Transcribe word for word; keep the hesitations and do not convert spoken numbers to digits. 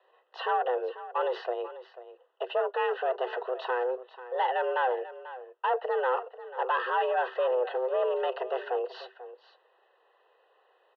Tell them, honestly, if you're going through a difficult time, let them know. Opening up about how you are feeling can really make a difference.